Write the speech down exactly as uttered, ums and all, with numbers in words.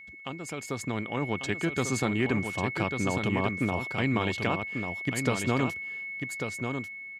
Anders als das neun Euro Ticket, das es an jedem Fahrkartenautomaten auch einmalig gab, gibt es das neun